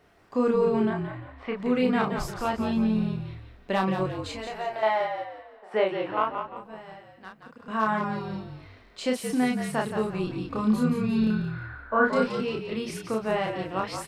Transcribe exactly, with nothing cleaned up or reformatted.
korun, cibuli na uskladnění, brambory červené, zelí hladkové, na krhání, česnek sadbový i konzumní, ořechy lískové i vlašské,